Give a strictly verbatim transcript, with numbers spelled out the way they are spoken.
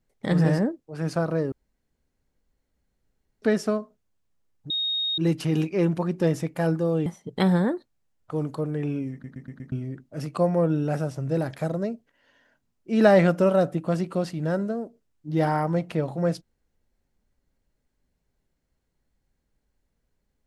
Puse, Ajá. puse eso a reducir peso, le eché el- un poquito de ese caldo y- Ajá. con, con el, el- así como la sazón de la carne y la dejé otro ratico así cocinando. Ya me quedó como